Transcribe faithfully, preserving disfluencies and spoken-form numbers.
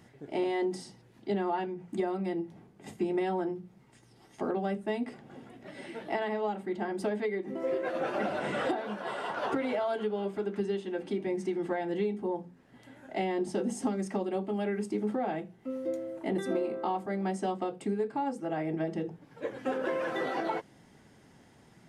And, you know, I'm young and female and fertile, I think. And I have a lot of free time, so I figured I'm pretty eligible for the position of keeping Stephen Fry in the gene pool. And so this song is called An Open Letter to Stephen Fry. And it's me offering myself up to the cause that I invented.